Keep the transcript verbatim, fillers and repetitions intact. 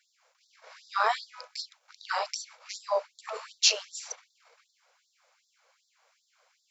I hope you like your blue jeans.